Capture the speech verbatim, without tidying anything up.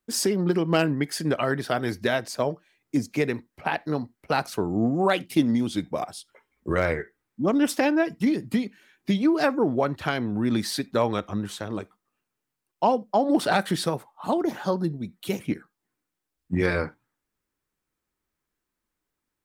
The same little man mixing the artist on his dad's song is getting platinum plaques for writing music, boss. Right. You understand that? Do you, do you, do you ever one time really sit down and understand, like, al- almost ask yourself, how the hell did we get here? Yeah.